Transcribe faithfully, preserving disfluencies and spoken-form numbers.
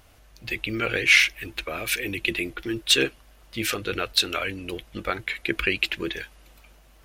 De Guimarães entwarf eine Gedenkmünze, die von der Nationalen Notenbank geprägt wurde.